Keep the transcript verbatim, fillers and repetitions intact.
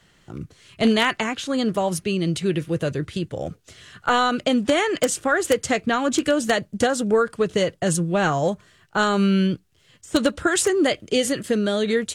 And that actually involves being intuitive with other people. Um, and then as far as the technology goes, that does work with it as well. Um, so the person that isn't familiar